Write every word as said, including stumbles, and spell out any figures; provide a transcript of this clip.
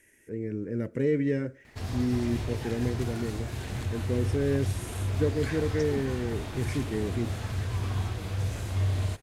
en, el, en la previa y posteriormente también, ¿no? Entonces, yo considero que, que sí, que, que